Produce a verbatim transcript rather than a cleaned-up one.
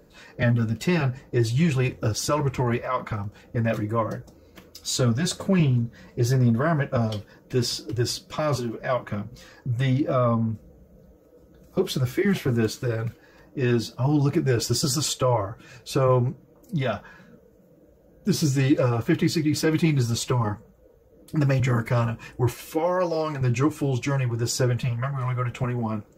And uh, the ten is usually a celebratory outcome in that regard. So this queen is in the environment of this this positive outcome. The um, hopes and the fears for this then is, oh, look at this. This is the star. So yeah, this is the uh, fifteen, sixteen, seventeen is the star, the major arcana. We're far along in the Fool's journey with this seventeen. Remember, we only go to twenty-one.